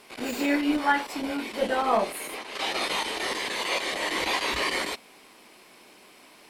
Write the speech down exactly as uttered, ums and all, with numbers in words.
We hear you like to move the dolls.